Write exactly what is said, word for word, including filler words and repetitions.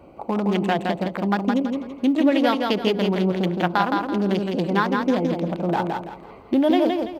கூடும் என்ற அச்சத்திற்கு மத்தியில் இன்று வெளியாகிய தேர்தல் முடிவுகளின் பிரகாரம் இந்தோனேசிய ஜனாதிபதி அறிவிக்கப்பட்டுள்ளார். இந்நிலையில்